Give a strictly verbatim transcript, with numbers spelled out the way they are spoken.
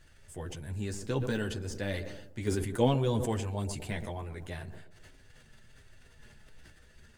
Fortune, and he is still bitter to this day, because if you go on Wheel of Fortune once, you can't go on it again.